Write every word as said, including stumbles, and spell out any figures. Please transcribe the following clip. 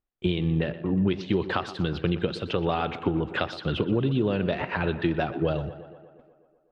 in with your customers when you've got such a large pool of customers? What, what did you learn about how to do that well?